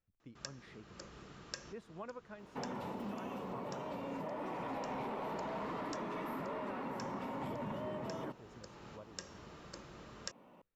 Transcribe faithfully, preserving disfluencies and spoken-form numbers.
the unshakable. This one-of-a-kind business what it is.